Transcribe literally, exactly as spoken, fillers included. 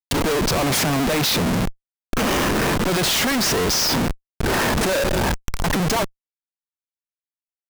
built on a foundation. But the truth is that I can